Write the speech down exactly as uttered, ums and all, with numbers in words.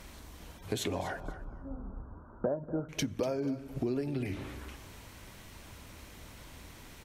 Yes, Lord. Better to bow willingly